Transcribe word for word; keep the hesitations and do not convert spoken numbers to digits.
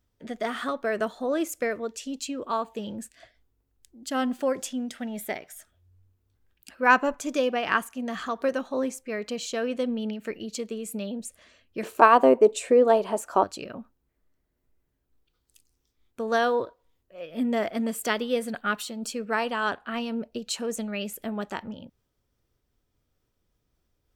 that the Helper, the Holy Spirit, will teach you all things. John fourteen twenty-six. Wrap up today by asking the Helper, the Holy Spirit, to show you the meaning for each of these names. Your Father, the true light, has called you. Below in the in the study is an option to write out, I am a chosen race, and what that means.